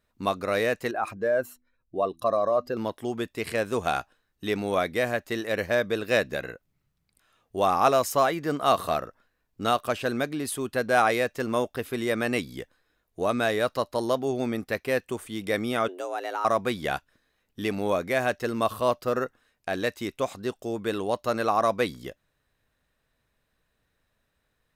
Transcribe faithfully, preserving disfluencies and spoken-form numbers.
مجريات الأحداث والقرارات المطلوب اتخاذها لمواجهة الإرهاب الغادر. وعلى صعيد آخر، ناقش المجلس تداعيات الموقف اليمني وما يتطلبه من تكاتف في جميع الدول العربية لمواجهة المخاطر التي تحدق بالوطن العربي.